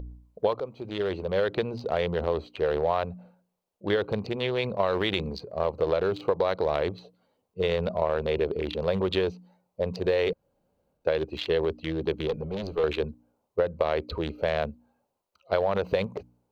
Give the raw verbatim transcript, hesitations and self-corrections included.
Welcome to the Eurasian Americans. I am your host, Jerry Wan. We are continuing our readings of the Letters for Black Lives in our native Asian languages, and today I'm excited to share with you the Vietnamese version read by Thuy Phan. I want to thank